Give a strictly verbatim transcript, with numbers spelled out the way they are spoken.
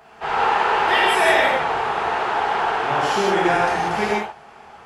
Not sure we got complete.